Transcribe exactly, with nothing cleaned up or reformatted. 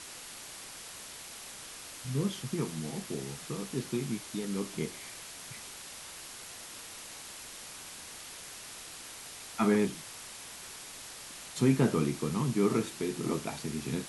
No soy homófobo, solo te estoy diciendo que, a ver, soy católico, ¿no? Yo respeto lo- las decisiones